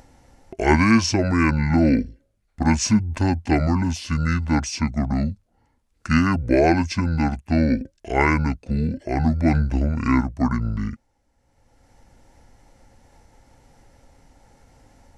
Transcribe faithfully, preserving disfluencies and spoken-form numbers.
అదే సమయంలో ప్రసిద్ధ తమిళ సినీ దర్శకుడు కె బాలచందర్తో ఆయనకు అనుబంధం ఏర్పడింది.